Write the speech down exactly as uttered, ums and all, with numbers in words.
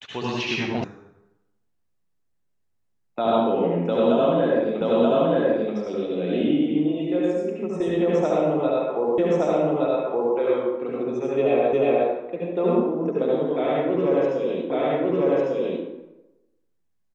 Positivo. Tá bom, então dá uma olhada, então dá uma olhada aqui nas coisas aí e me diga assim que você pensaram no data pensaram no data para eu fazer essa viagem. Então, você vai colocar em duas horas aí, tá? Em duas horas aí.